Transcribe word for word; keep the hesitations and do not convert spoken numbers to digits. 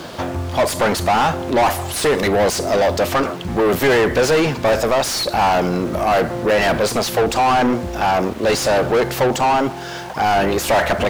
Hot Springs Spa, life certainly was a lot different. We were very busy, both of us. Um, I ran our business full time, um, Lisa worked full time. Uh, you throw a couple of